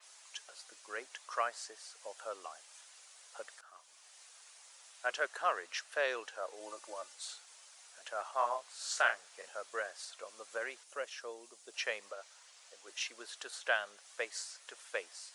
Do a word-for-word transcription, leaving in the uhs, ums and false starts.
as the great crisis of her life had come. And her courage failed her all at once, and her heart sank in her breast on the very threshold of the chamber in which she was to stand face to face